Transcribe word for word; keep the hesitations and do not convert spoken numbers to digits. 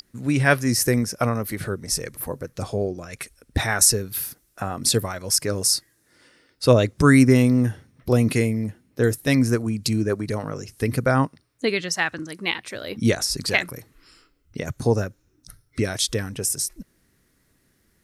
we have these things. I don't know if you've heard me say it before, but the whole like passive um, survival skills. So like breathing, blinking, there are things that we do that we don't really think about. Like it just happens like naturally. Yes, exactly. Okay. Yeah, pull that biatch down just a